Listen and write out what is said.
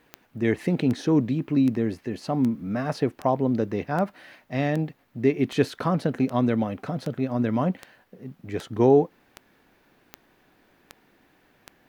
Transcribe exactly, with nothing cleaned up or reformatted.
They're thinking so deeply. There's there's some massive problem that they have, and they, it's just constantly on their mind, constantly on their mind. Just go